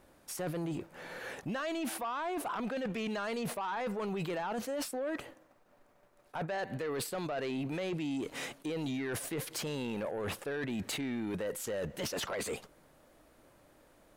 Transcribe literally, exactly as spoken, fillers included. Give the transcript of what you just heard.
seventy. ninety-five? I'm going to be ninety-five when we get out of this, Lord? I bet there was somebody maybe in year fifteen or thirty-two that said, this is crazy.